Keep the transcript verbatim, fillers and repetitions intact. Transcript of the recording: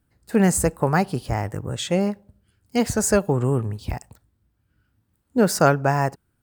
تونسته کمکی کرده باشه احساس غرور میکرد. دو سال بعد